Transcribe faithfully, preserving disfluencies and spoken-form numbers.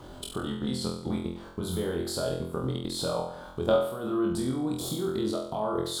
pretty recently was very exciting for me. So without further ado, here is our